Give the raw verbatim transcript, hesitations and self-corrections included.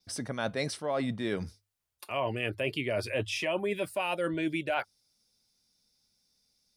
to come out. Thanks for all you do. Oh, man. Thank you, guys. At show me the father movie dot com.